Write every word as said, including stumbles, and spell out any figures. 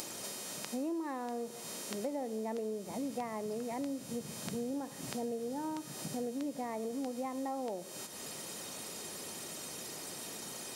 Thế nhưng mà bây giờ nhà mình chả gì gà, mình ăn thịt, nhưng mà nhà mình nó, nhà mình không thịt gà, nhà mình không có đi ăn đâu.